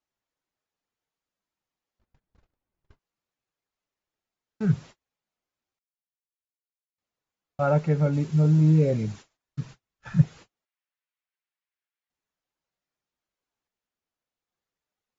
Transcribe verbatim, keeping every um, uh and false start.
Mm, para que no, li- no lideren.